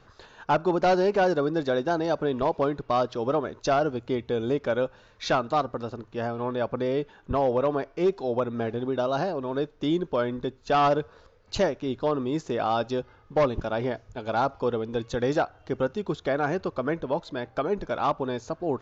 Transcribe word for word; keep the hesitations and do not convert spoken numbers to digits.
आपको बता दें कि आज रविंद्र जडेजा ने अपने नौ पॉइंट पाँच ओवरों में चार विकेट लेकर शानदार प्रदर्शन किया है। उन्होंने अपने नौ ओवरों में एक ओवर मेडन भी डाला है। उन्होंने तीन पॉइंट चार छह की इकोनॉमी से आज बॉलिंग कराई है। अगर आपको रविंद्र जडेजा के प्रति कुछ कहना है तो कमेंट बॉक्स में कमेंट कर आप उन्हें सपोर्ट